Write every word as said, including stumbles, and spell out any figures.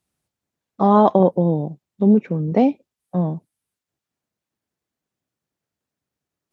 아 어어. 너무 좋은데? 어.